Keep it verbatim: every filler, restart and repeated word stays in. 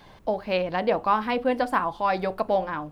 โอเคแล้วเดี๋ยวก็ให้เพื่อนเจ้าสาวคอยยกกระโปรงเอา